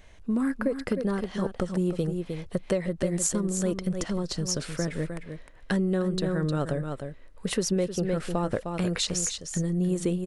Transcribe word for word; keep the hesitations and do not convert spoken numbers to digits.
Margaret could not help believing that there had been some late intelligence of Frederick, unknown to her mother, which was making her father anxious and uneasy.